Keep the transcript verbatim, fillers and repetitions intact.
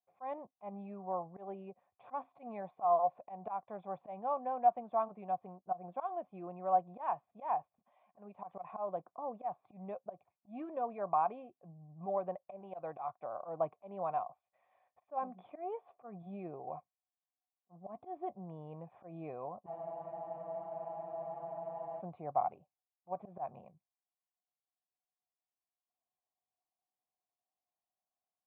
different and you were really trusting yourself and doctors were saying, oh, no, nothing's wrong with you, nothing, nothing's wrong with you. And you were like, yes, yes. And we talked about how like, oh, yes, you know, like you know your body more than any other doctor or like anyone else. So I'm mm-hmm. curious for you, what does it mean for you to listen to your body? What does that mean?